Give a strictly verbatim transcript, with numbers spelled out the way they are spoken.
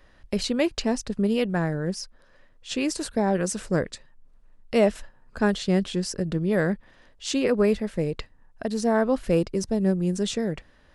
If she make jest of many admirers, she is described as a flirt. If, conscientious and demure, she await her fate, a desirable fate is by no means assured.